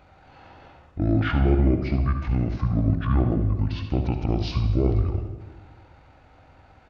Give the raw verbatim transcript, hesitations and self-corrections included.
Șelaru a absolvit filologia la Universitatea Transilvania.